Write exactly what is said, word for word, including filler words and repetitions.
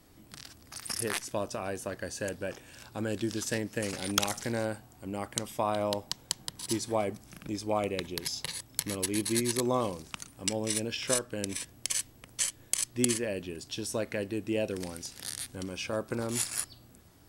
hit spots of eyes like I said, but I'm going to do the same thing. I'm not going to I'm not going to file these wide these wide edges. I'm going to leave these alone. I'm only going to sharpen these edges just like I did the other ones. And I'm going to sharpen them